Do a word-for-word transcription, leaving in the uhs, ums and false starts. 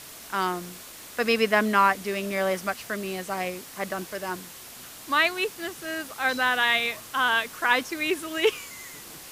Um, but maybe them not doing nearly as much for me as I had done for them. My weaknesses are that I uh, cry too easily.